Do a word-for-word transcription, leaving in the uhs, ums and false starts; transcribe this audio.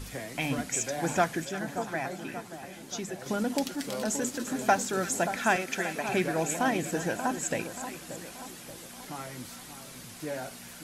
Angst with Doctor Jennifer Radke. She's a clinical assistant professor of psychiatry and behavioral sciences at Upstate.